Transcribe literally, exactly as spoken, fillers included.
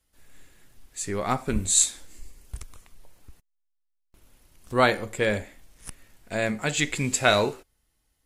See what happens. Right, okay. Um, as you can tell,